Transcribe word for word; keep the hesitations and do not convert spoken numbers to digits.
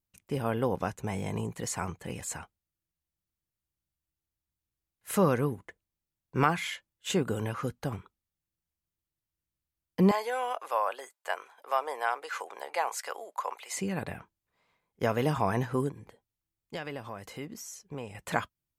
De har lovat mig en intressant resa. Förord. Mars tjugohundrasjutton. När jag var liten var mina ambitioner ganska okomplicerade. Jag ville ha en hund. Jag ville ha ett hus med trappa